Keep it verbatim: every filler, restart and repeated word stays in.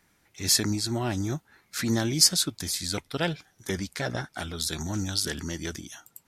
Ese mismo año finaliza su tesis doctoral, dedicada a los demonios del mediodía.